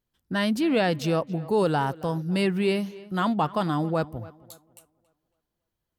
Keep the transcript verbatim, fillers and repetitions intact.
Nigeria ji ọkpụ goolu atọ merie na mgbakọ na mwepụ.